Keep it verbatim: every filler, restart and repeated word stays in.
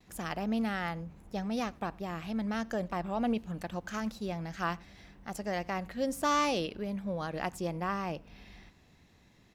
รักษาได้ไม่นานยังไม่อยากปรับยาให้มันมากเกินไปเพราะว่ามันมีผลกระทบข้างเคียงนะคะอาจจะเกิดอาการคลื่นไส้เวียนหัวหรืออาเจียนได้